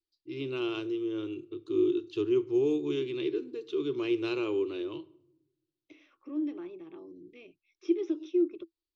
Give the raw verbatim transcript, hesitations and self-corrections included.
이나 아니면 그 조류 보호구역이나 이런 데 쪽에 많이 날아오나요? 그런 데 많이 날아오는데 집에서 키우기도